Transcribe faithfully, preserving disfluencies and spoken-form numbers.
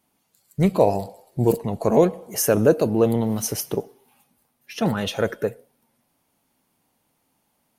— Нікого, — буркнув король і сердито блимнув на сестру. — Що маєш ректи?